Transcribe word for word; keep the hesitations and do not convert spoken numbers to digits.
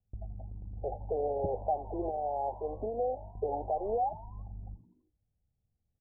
Este Santino Gentile debutaría